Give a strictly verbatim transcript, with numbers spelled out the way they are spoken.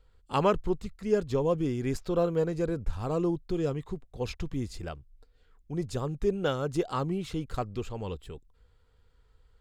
আমার প্রতিক্রিয়ার জবাবে রেস্তোরাঁর ম্যানেজারের ধারালো উত্তরে আমি খুব কষ্ট পেয়েছিলাম। উনি জানতেন না যে আমিই সেই খাদ্য সমালোচক।